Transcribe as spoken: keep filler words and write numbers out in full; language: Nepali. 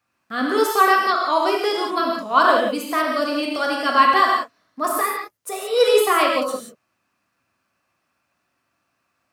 हाम्रो सडकमा अवैध रूपमा घरहरू विस्तार गरिने तरिकाबाट म साँच्चै रिसाएको छु।